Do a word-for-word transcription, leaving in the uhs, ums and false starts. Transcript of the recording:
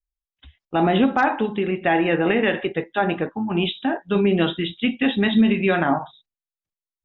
La major part utilitària de l'era arquitectònica comunista domina els districtes més meridionals.